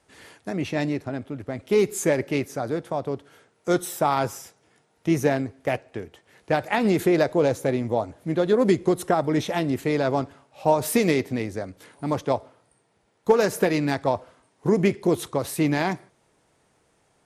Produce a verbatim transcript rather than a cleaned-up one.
Nem is ennyit, hanem tulajdonképpen kétszer kétszázötvenhatot, ötszáztizenkettőt. Tehát ennyiféle koleszterin van, mint ahogy a Rubik kockából is ennyiféle van, ha a színét nézem. Na most a koleszterinnek a Rubik kocka színe